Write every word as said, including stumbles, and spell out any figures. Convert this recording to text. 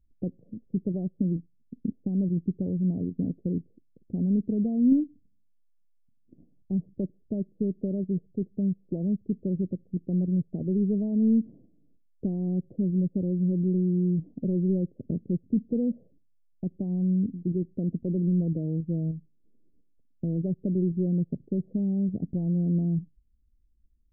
tak si to vlastne same vypýtalo, že majú otvoriť kamennú predajňu. A v podstate teraz už keď ten slovenský trh je taký pomerne stabilizovaný, tak sme sa rozhodli rozvíjať český trh a tam bude tento podobný model, že zastabilizujeme sa v Čechách a plánujeme